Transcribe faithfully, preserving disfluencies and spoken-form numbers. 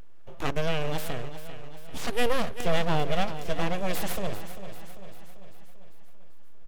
받으려고 했어요. 하기는 교회 마음이라 기다리고 있었습니다.